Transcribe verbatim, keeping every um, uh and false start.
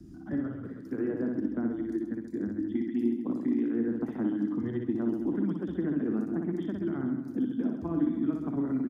ايضا في عيادات الفاميلي ميديسن الجي بي وفي عيادات الصحه الكوميونتي هيلث وفي المستشفيات ايضا، لكن بشكل عام الاطفال يلقحوا عند